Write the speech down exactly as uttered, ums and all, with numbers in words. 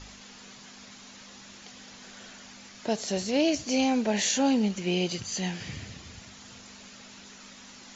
под созвездием большой медведицы